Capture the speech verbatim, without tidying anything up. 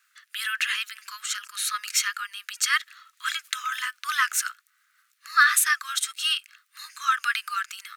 मेरो ड्राइभिङ कौशलको समीक्षा गर्ने विचार अलिक डरलाग्दो लाग्छ। म आशा गर्छु कि म गडबडी गर्दिनँ।